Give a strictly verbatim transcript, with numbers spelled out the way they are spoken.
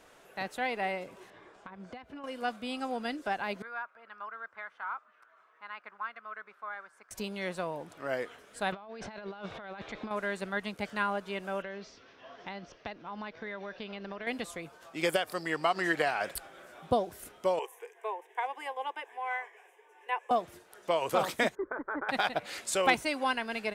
That's right. I I definitely love being a woman, but I grew up in a motor repair shop, and I could wind a motor before I was sixteen years old. Right. So I've always had a love for electric motors, emerging technology in motors, and spent all my career working in the motor industry. You get that from your mom or your dad? Both. Both. Both. Probably a little bit more. No, both. Both. Both. Okay. So if I say one, I'm going to get